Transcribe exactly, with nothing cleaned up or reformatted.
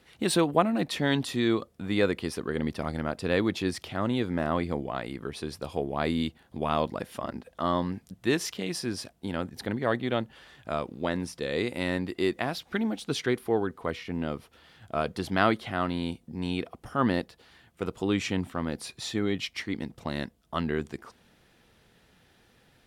Yeah, so why don't I turn to the other case that we're going to be talking about today, which is County of Maui, Hawaii versus the Hawaii Wildlife Fund. Um, this case is, you know, it's going to be argued on uh, Wednesday, and it asks pretty much the straightforward question of, uh, does Maui County need a permit for the pollution from its sewage treatment plant under the